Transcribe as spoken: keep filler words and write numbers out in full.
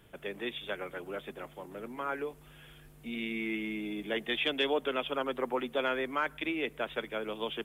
La tendencia es a que el regular se transforme en malo, y la intención de voto en la zona metropolitana de Macri está cerca de los doce